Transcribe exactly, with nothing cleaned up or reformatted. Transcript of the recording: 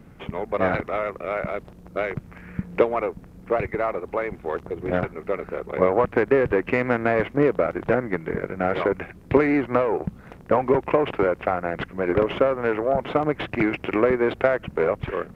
No, but yeah. I, I, I, I don't want to try to get out of the blame for it because we yeah. shouldn't have done it that way. Well, what they did, they came in and asked me about it. Dungan did, and I no. said, please no. Don't go close to that finance committee. Those Southerners want some excuse to delay this tax bill. Sure.